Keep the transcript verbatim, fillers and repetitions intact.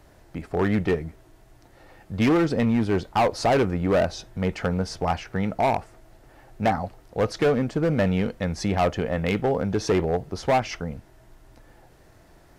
before you dig. Dealers and users outside of the U S may turn this splash screen off. Now, let's go into the menu and see how to enable and disable the splash screen.